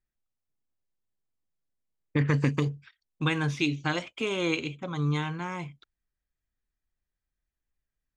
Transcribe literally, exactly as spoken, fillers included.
Bueno, sí, sabes que esta mañana